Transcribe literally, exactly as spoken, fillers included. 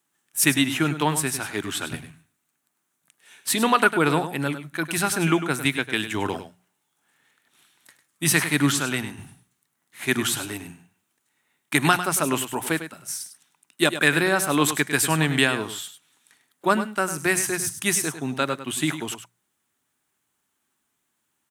se dirigió entonces a Jerusalén. Si no mal recuerdo, en el, quizás en Lucas diga que él lloró. Dice: Jerusalén, Jerusalén, que matas a los profetas y apedreas a los que te son enviados. ¿Cuántas veces quise juntar a tus hijos